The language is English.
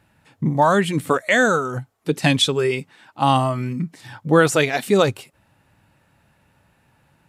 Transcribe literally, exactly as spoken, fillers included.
margin for error potentially. Um, whereas like, I feel like